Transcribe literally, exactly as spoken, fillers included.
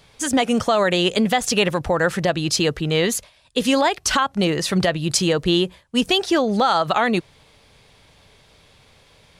This is Megan Cloherty, investigative reporter for W T O P News. If you like top news from W T O P, we think you'll love our new